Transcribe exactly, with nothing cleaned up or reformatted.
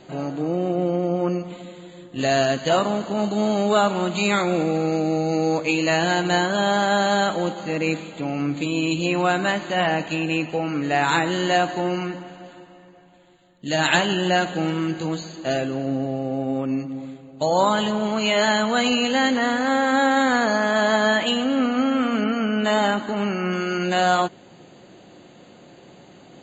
لا تركضوا وارجعوا إلى ما أترفتم فيه ومساكنكم لعلكم لعلكم تسألون قالوا يا ويلنا إنا كنا